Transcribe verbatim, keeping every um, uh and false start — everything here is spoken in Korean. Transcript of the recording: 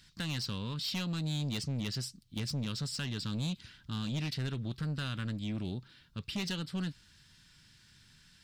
식당에서 시어머니인 예순여섯 살 여성이 어, 일을 제대로 못한다라는 이유로 어, 피해자가 손에